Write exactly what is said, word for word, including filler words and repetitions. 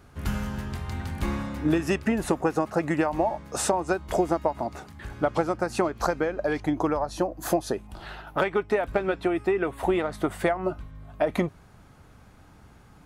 Les épines sont présentes régulièrement sans être trop importantes. La présentation est très belle avec une coloration foncée. Récolté à pleine maturité, le fruit reste ferme avec une